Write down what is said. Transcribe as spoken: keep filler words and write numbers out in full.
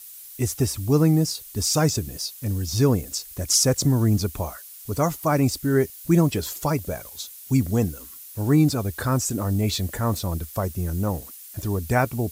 It's this willingness, decisiveness, and resilience that sets Marines apart. With our fighting spirit, we don't just fight battles, we win them. Marines are the constant our nation counts on to fight the unknown. And through adaptable